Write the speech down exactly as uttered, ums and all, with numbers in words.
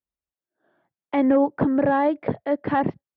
Enw Cymraeg y cartref